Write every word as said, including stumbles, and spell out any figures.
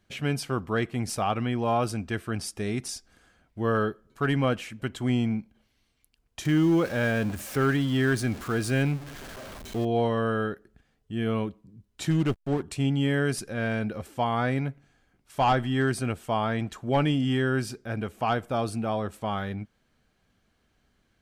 punishments for breaking sodomy laws in different states were pretty much between two and thirty years in prison, or, you know, two to fourteen years and a fine, five years and a fine, twenty years and a five thousand dollars fine.